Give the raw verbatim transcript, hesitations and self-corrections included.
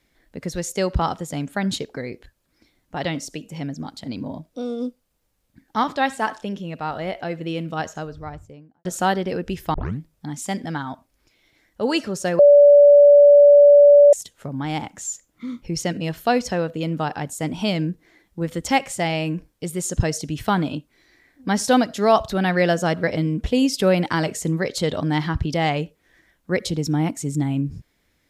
because we're still part of the same friendship group, but I don't speak to him as much anymore. Mm. After I sat thinking about it over the invites I was writing, I decided it would be fun, and I sent them out. A week or so from my ex, who sent me a photo of the invite I'd sent him with the text saying, "Is this supposed to be funny?" My stomach dropped when I realised I'd written, "Please join Alex and Richard on their happy day." Richard is my ex's name.